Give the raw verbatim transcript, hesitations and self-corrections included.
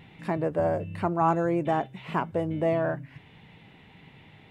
kind of the camaraderie that happened there.